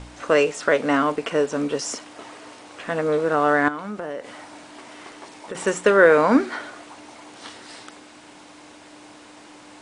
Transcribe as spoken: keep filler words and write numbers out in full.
place right now because I'm just trying to move it all around, but this is the room.